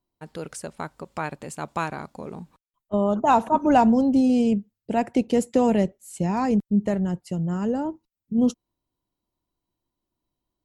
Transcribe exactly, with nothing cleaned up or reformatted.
turc să facă parte, să apară acolo. Da, Fabula Mundi practic este o rețea internațională. Nu știu